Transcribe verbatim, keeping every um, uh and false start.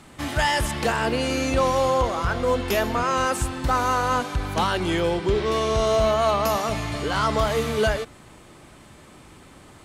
Frescanio ăn ôn kèm pasta pha nhiều bữa là mệnh lệnh.